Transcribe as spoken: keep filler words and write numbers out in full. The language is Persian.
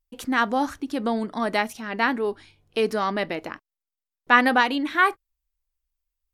یک نواختی که به اون عادت کردن رو ادامه بدن. بنابراین حتی